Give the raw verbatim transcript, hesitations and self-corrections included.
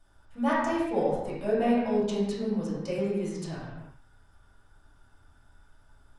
From that day forth, the urbane old gentleman was a daily visitor.